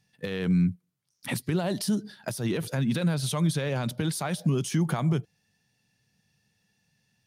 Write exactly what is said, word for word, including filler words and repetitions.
Øhm, han spiller altid. Altså i, efter, i den her sæson i Serie A har han spillet seksten ud af tyve kampe.